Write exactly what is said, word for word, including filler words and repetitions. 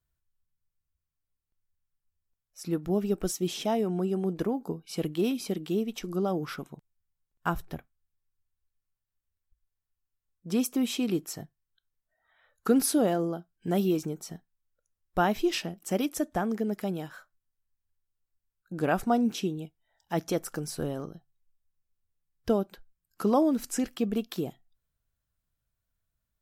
С любовью посвящаю моему другу Сергею Сергеевичу Голоушеву. Автор. Действующие лица. Консуэлла, наездница. По афише царица танго на конях. Граф Манчини, отец Консуэллы. Тот, клоун в цирке Брике.